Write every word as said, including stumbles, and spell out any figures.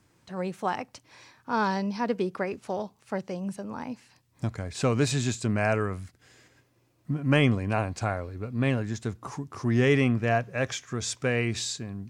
to reflect on how to be grateful for things in life. Okay, so this is just a matter of mainly, not entirely, but mainly just of cr- creating that extra space and